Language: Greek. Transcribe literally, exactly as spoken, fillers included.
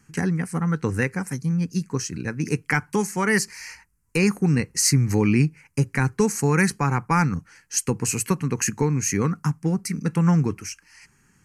και άλλη μια φορά με το δέκα θα γίνει είκοσι. Δηλαδή εκατό φορές έχουν συμβολή, εκατό φορές παραπάνω στο ποσοστό των τοξικών ουσιών από ότι με τον όγκο τους.